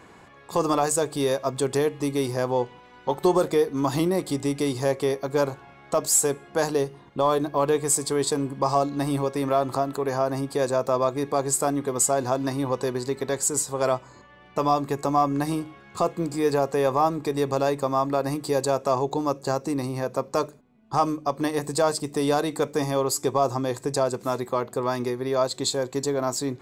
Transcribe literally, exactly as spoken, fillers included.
खुद मुलाहिज़ा किए, अब जो डेट दी गई है वो अक्टूबर के महीने की दी गई है कि अगर तब से पहले लॉ एंड ऑर्डर की सिचुएशन बहाल नहीं होती, इमरान खान को रिहा नहीं किया जाता, बाकी पाकिस्तानियों के मसाइल हल नहीं होते, बिजली के टैक्सेस वगैरह तमाम के तमाम नहीं ख़त्म किए जाते, अवाम के लिए भलाई का मामला नहीं किया जाता, हुकूमत चाहती नहीं है, तब तक हम अपने एहतजाज की तैयारी करते हैं और उसके बाद हम एहतजाज अपना रिकॉर्ड करवाएंगे। वीडियो आज की शेयर कीजिएगा नाज़रीन।